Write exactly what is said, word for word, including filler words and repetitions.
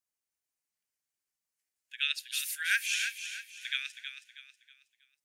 The gospel is fresh. The gospel, the gospel, the gospel, the gospel.